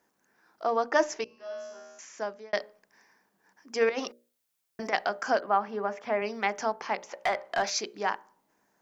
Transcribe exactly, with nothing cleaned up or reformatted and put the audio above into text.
A worker's fingers were severed during that occurred while he was carrying metal pipes at a shipyard.